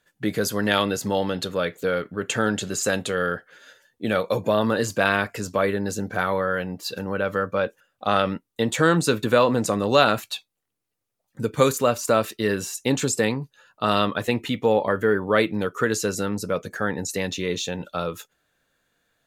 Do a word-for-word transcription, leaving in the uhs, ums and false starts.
because we're now in this moment of like the return to the center. You know, Obama is back because Biden is in power and and whatever. But um, in terms of developments on the left, the post-left stuff is interesting. Um, I think people are very right in their criticisms about the current instantiation of